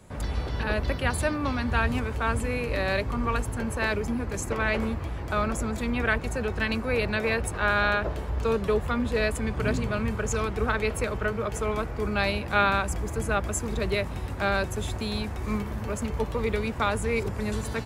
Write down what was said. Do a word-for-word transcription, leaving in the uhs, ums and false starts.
Tak já jsem momentálně ve fázi rekonvalescence a různého testování. Ono samozřejmě vrátit se do tréninku je jedna věc a to doufám, že se mi podaří velmi brzo. Druhá věc je opravdu absolvovat turnaj a spousta zápasů v řadě, což v té vlastně po covidové fázi úplně zase tak